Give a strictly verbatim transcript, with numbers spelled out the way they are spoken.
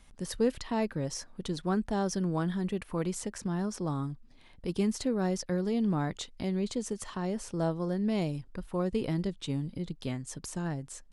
The Swift Tigris, which is one thousand one hundred forty-six miles long, begins to rise early in March and reaches its highest level in May. Before the end of June, it again subsides.